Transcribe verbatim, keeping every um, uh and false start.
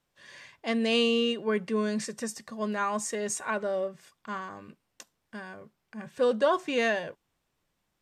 and they were doing statistical analysis out of um, uh, uh, Philadelphia